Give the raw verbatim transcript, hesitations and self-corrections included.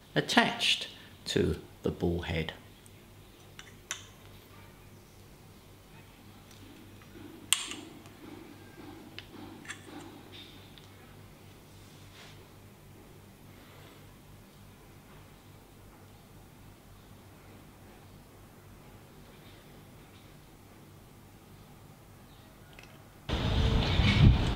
attached to the ball head.